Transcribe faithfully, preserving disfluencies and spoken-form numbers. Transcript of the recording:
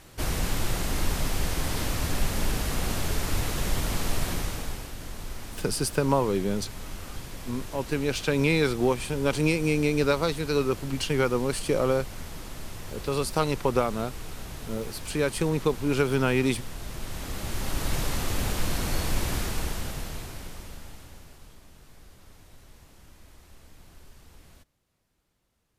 systemowej, więc o tym jeszcze nie jest głośno, znaczy nie, nie, nie, nie dawaliśmy tego do publicznej wiadomości, ale to zostanie podane. Z przyjaciółmi po biurze wynajęliśmy